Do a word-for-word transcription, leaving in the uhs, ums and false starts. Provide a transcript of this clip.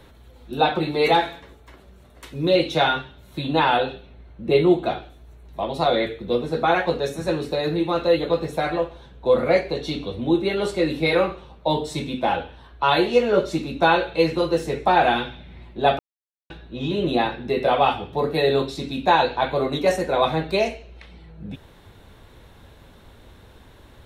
la primera mecha final de nuca. Vamos a ver dónde se para. Contéstenselo ustedes mismos antes de yo contestarlo. Correcto, chicos. Muy bien los que dijeron occipital. Ahí en el occipital es donde se para la línea de trabajo, porque del occipital a coronilla se trabajan ¿qué?